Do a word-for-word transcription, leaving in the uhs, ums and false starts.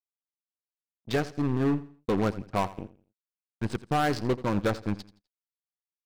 Justin knew, but wasn't talking. The surprised look on Justin's